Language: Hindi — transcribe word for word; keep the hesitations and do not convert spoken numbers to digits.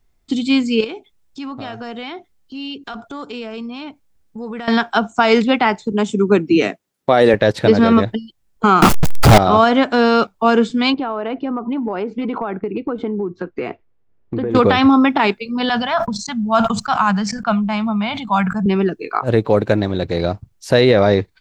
दूसरी चीज ये कि वो क्या हाँ। कर रहे हैं कि अब तो एआई ने वो भी डालना, अब फाइल्स भी अटैच करना शुरू कर दिया है फाइल अटैच करना जिसमें कर हम दिया। अपनी, हाँ, हाँ। और अ, और उसमें क्या हो रहा है कि हम अपनी वॉइस भी रिकॉर्ड करके क्वेश्चन पूछ सकते हैं। तो जो बिल्कुल। टाइम हमें टाइपिंग में लग रहा है उससे बहुत, उसका आधे से कम टाइम हमें रिकॉर्ड करने में लगेगा। रिकॉर्ड करने में लगेगा, सही है भाई।